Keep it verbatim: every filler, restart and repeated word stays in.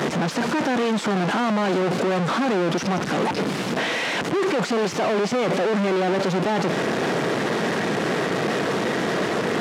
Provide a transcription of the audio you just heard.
päästä Qatariin Suomen A-maajoukkueen harjoitusmatkalle. Poikkeuksellista oli se, että urheilija vetosi päätökseen